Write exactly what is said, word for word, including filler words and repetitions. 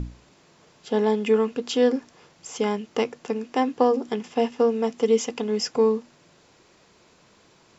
Jalan Jurong Kechil, Sian Teck Tng Temple and Fairfield Methodist Secondary School.